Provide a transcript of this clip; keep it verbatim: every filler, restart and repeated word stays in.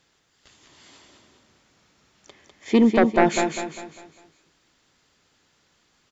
фильм папаша